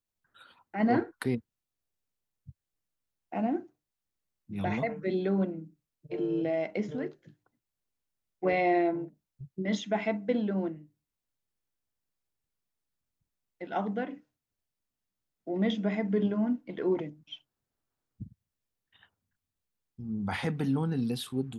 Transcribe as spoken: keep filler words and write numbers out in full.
انا اوكي. انا يلا. بحب اللون الاسود، ومش بحب اللون الاخضر، ومش بحب اللون الاورنج. بحب اللون الاسود